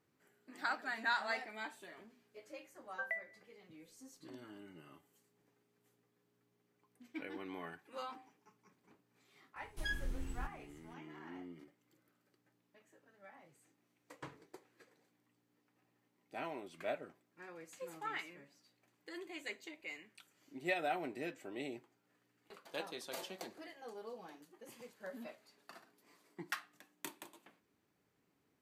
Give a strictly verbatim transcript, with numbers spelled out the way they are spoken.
How can I not like a mushroom? It takes a while for it to get into your system. Yeah, I don't know. Try one more. Well, I'd mix it with rice. Why not? Mm. Mix it with rice. That one was better. I always smell these first. Doesn't taste like chicken. Yeah, that one did for me. That oh. tastes like chicken. Put it in the little one. This would be perfect.